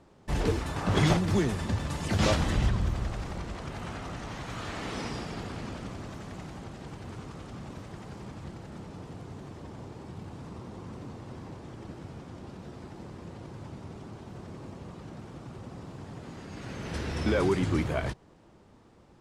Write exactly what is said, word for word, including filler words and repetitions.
You win. La utilidad.